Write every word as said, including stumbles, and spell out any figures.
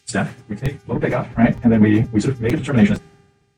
step, we take a little big up, right? And then we, we sort of make a determination